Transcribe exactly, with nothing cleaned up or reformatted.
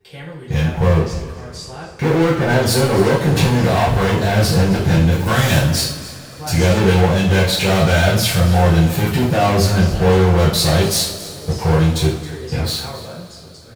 Camera, we end quote. Goodwork and Arizona will continue to operate as independent brands. Together they will index job ads from more than fifty thousand employer websites, according to... Yes.